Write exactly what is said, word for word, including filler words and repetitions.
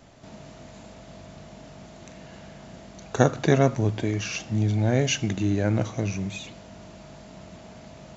как ты работаешь не знаешь где я нахожусь